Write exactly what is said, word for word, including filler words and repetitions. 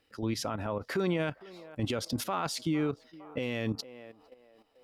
Luis Angel Acuna and Justin Foscue and